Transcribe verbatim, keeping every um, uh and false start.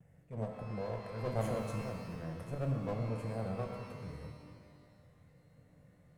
그만큼 뭐 별거 다 먹었지만 그 사람이 먹은 것 중에 하나가 토토기예요.